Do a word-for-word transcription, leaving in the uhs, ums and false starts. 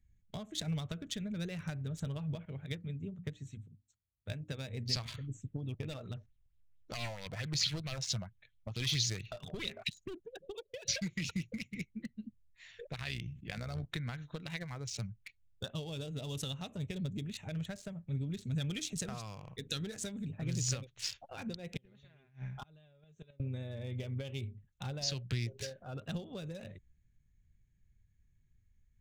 ما فيش، انا ما اعتقدش ان انا بلاقي حد مثلا راح بحر وحاجات من دي وما كانش سي فود. فانت بقى ايه صح بتحب السي فود وكده ولا؟ اه بحب السي فود مع السمك، ما تقوليش ازاي. اخويا ده حقيقي، يعني انا ممكن معاك في كل حاجه ما عدا السمك. لا هو ده هو صراحه كده، ما تجيبليش، انا مش عايز سمك، ما تجيبليش، ما تعمليش حساب، اه انت تعملي حساب في الحاجات التانيه. بالظبط. قاعده بقى كده يا باشا على مثلا جمبري، على صبيت. على هو ده